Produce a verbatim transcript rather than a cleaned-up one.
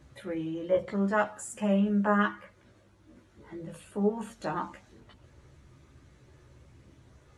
Three little ducks came back, and the fourth duck